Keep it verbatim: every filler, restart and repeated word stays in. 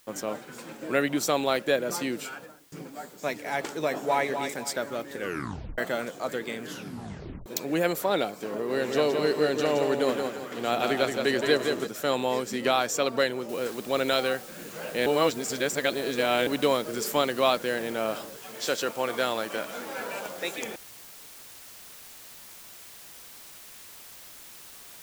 So whenever you do something like that, that's huge. Like, act, like why your defense stepped up today compared to other games? We're having fun out there. We're enjoying, we're, we're enjoying what we're doing. You know, I think that's the biggest difference with the film on. We see guys celebrating with with one another. And that's what we're doing because it's fun to go out there and uh, shut your opponent down like that. Thank you.